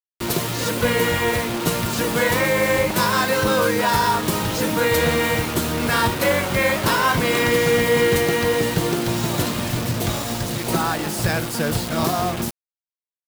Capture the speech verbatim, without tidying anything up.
Живий, живий, алілуя, живий, навіки, амінь. Співає серце знов.